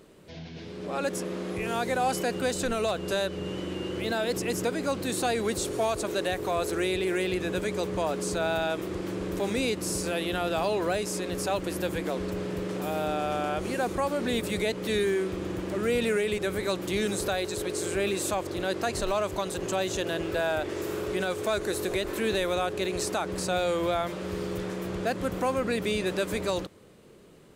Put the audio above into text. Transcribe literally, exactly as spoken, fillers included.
Well, it's, you know, I get asked that question a lot. Uh, you know, it's, it's difficult to say which parts of the Dakar is really, really the difficult parts. Um, for me, it's, uh, you know, the whole race in itself is difficult. Uh, you know, probably if you get to really, really difficult dune stages, which is really soft, you know, it takes a lot of concentration and, uh, you know, focus to get through there without getting stuck. So um, that would probably be the difficult